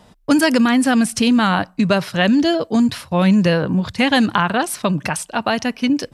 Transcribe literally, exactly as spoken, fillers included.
Unser gemeinsames Thema über Fremde und Freunde. Muhterem Aras vom Gastarbeiterkind